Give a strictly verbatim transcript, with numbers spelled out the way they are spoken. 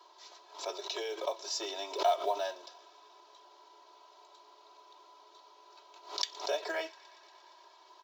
for the curve of the ceiling at one end. Decorate.